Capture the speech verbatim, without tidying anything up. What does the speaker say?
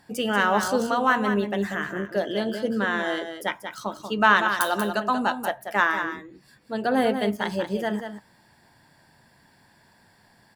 จริงๆแล้วคือเมื่อวานมันมีปัญหามันเกิดเรื่องขึ้นมาจากจากของที่บ้านนะคะแล้วมันก็ต้องแบบจัดการมันก็เลยเป็นสาเหตุที่จะ